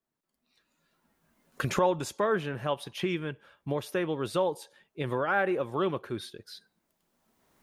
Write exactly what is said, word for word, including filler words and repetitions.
Controlled dispersion helps achieving more stable results in variety of room acoustics.